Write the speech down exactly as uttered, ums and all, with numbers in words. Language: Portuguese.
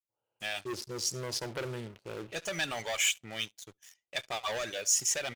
É. Isso não, não são para mim, sabe? Eu também não gosto muito. Epá, olha, sinceramente